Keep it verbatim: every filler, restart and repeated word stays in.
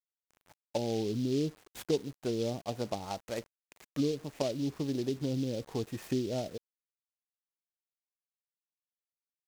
og møde skumle steder, og så bare drikke blod for folk uforvilligt, ikke noget med at kortisere